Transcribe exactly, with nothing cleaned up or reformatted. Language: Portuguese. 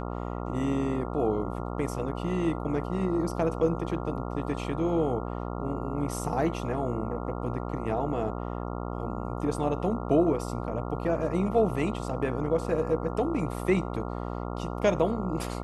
E, pô, eu fico pensando que como é que os caras podem ter tido, ter, ter tido um, um insight, né, um, pra, pra poder criar uma, uma trilha sonora tão boa, assim, cara, porque é, é envolvente, sabe? O negócio é, é, é tão bem feito que, cara, dá um...